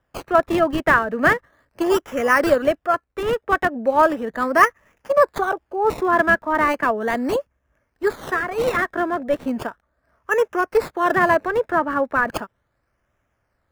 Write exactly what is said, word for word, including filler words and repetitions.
प्रतियोगिताहरूमा केही खेलाडीहरूले प्रत्येक पटक बल हिर्काउँदा किन चर्को स्वरमा कराएका होलान् नि? यो साह्रै आक्रामक देखिन्छ अनि प्रतिस्पर्धालाई पनि प्रभाव पार्छ।